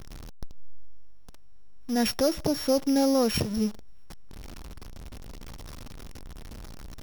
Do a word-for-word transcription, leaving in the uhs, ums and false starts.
на что способны лошади?